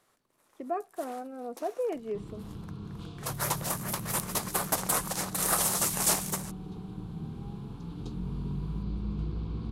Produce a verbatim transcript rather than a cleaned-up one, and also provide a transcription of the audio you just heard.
Que bacana, eu não sabia disso.